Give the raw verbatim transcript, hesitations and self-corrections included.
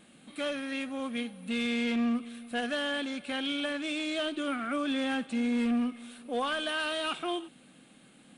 يكذب بالدين فذلك الذي يدع اليتيم ولا يحض